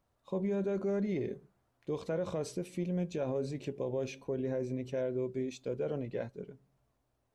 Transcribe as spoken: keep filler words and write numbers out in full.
خب یادگاریه. دختره خواسته فیلم جهازی که باباش کلی هزینه کرده و بهش داده رو نگه داره.